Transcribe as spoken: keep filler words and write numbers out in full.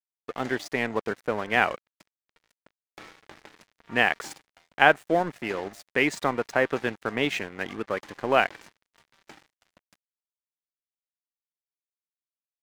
understand what they're filling out. Next, add form fields based on the type of information that you would like to collect.